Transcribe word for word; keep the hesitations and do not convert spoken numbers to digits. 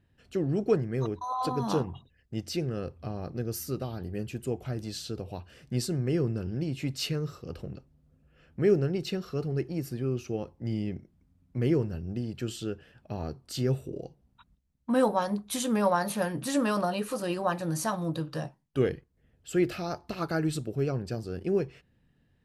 就如果你没有这个证，哦，你进了啊、呃那个四大里面去做会计师的话，你是没有能力去签合同的。没有能力签合同的意思就是说你没有能力，就是啊、呃接活。没有完，就是没有完全，就是没有能力负责一个完整的项目，对不对？对，所以他大概率是不会要你这样子的人，因为